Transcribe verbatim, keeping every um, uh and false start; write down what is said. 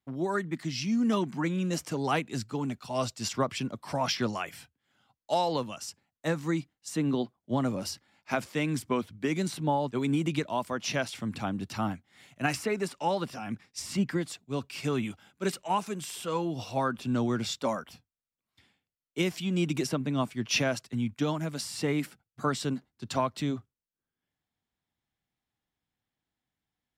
worried because you know bringing this to light is going to cause disruption across your life. All of us, every single one of us, have things both big and small that we need to get off our chest from time to time. And I say this all the time, secrets will kill you, but it's often so hard to know where to start. If you need to get something off your chest and you don't have a safe person to talk to,